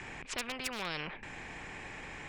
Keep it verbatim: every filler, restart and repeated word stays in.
seventy-one